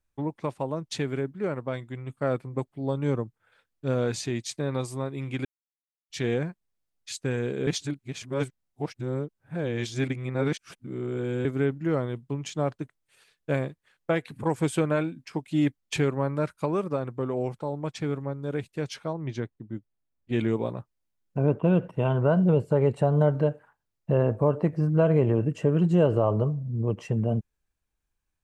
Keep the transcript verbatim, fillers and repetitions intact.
Bulukla falan çevirebiliyor. Yani ben günlük hayatımda kullanıyorum e, şey için en azından İngilizceye işte eşlik geçmez hoş he eşliliğine de çevirebiliyor. Yani bunun için artık yani belki profesyonel çok iyi çevirmenler kalır da hani böyle ortalama çevirmenlere ihtiyaç kalmayacak gibi geliyor bana. Evet, evet, yani ben de mesela geçenlerde e, Portekizliler geliyordu. Çeviri cihazı aldım bu Çin'den.